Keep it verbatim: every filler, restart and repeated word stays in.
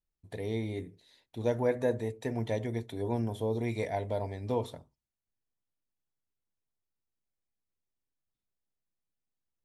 Entre, ¿tú te acuerdas de este muchacho que estudió con nosotros y que Álvaro Mendoza?